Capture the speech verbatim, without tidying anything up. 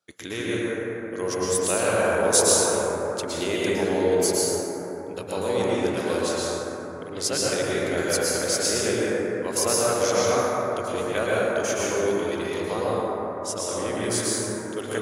Клевер, рожа густая, волосная, темнеет его волосы, до половины долилась. Внезапно перекликаются в постели, во всадах жара, то хрипят, то щелкают двери тумана, соловьи в лесу, только